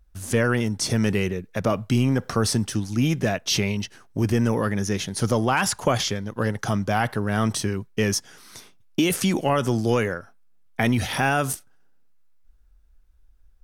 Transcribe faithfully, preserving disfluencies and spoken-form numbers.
very intimidated about being the person to lead that change within the organization. So the last question that we're going to come back around to is, if you are the lawyer and you have